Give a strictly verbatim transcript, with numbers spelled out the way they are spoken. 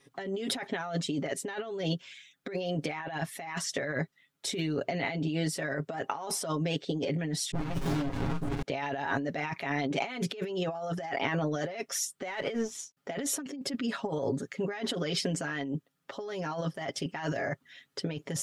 a new technology that's not only bringing data faster to an end user, but also making administration data on the back end and giving you all of that analytics. That is that is something to behold. Congratulations on pulling all of that together to make this